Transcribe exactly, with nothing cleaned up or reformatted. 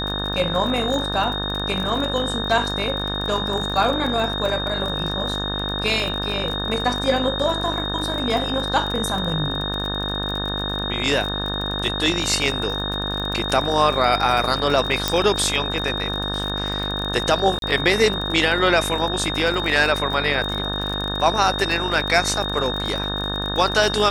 que no me gusta, que no me consultaste, tengo que buscar una nueva escuela para los hijos, que, que me estás tirando todas estas responsabilidades y no estás pensando en mí. Mi vida, te estoy diciendo que estamos agarrando la mejor opción que tenemos. Estamos, en vez de mirarlo de la forma positiva, lo mirás de la forma negativa. Vamos a tener una casa propia. ¿Cuántas de tus